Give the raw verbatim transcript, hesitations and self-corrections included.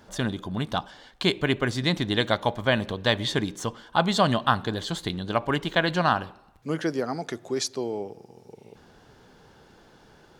di comunità che per il presidente di Lega Coop Veneto Davis Rizzo ha bisogno anche del sostegno della politica regionale. Noi crediamo che questo